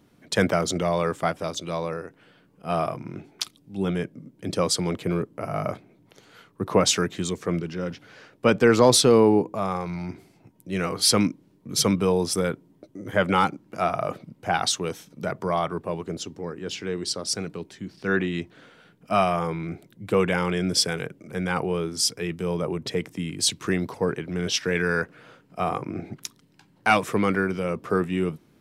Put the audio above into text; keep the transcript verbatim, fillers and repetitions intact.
ten thousand dollars, five thousand dollars um, limit until someone can uh, request a recusal from the judge. But there's also, um, you know, some some bills that have not uh, passed with that broad Republican support. Yesterday we saw Senate Bill two thirty um, go down in the Senate, and that was a bill that would take the Supreme Court administrator um, out from under the purview of